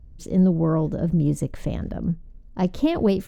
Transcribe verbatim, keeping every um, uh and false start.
in the world of music fandom. I can't wait